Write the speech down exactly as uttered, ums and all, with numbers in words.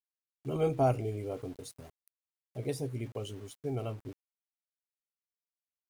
No me'n parli, li va contestar. Aquesta que li posa vostè me l'han posada.